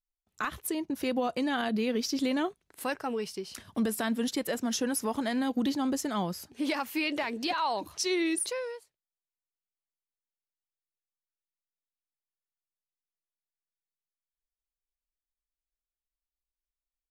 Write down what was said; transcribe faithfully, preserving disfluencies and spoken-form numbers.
achtzehnten Februar in der A R D, richtig, Lena? Vollkommen richtig. Und bis dahin wünsche ich dir jetzt erstmal ein schönes Wochenende. Ruh dich noch ein bisschen aus. Ja, vielen Dank. Dir auch. Tschüss. Tschüss.